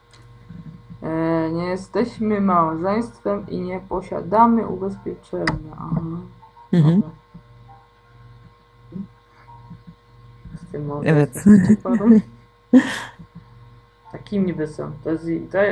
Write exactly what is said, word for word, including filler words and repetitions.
E, nie jesteśmy małżeństwem i nie posiadamy ubezpieczenia. Aha. Mhm. Z tym Evet. Takim niby są. To jest, to jest